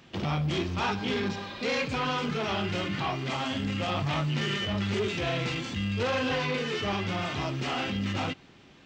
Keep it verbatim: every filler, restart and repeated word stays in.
Hot news, hot news, here comes the London hotline, the hot news of today, the latest from the hotline.